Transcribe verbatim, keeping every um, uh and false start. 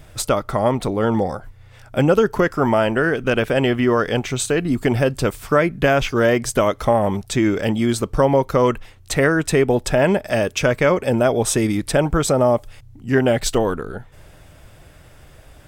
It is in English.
dot com to learn more. Another quick reminder that if any of you are interested, you can head to fright dash rags dot com to and use the promo code terror table ten at checkout, and that will save you ten percent off your next order.